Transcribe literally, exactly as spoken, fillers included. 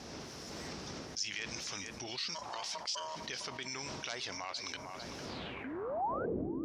Sie werden von Burschen oft der Verbindung gleichermaßen gemacht.